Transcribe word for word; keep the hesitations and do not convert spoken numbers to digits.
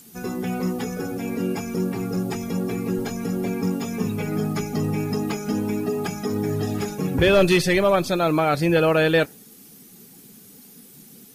Bé, doncs i seguim avançant al magazín de l'Hora L.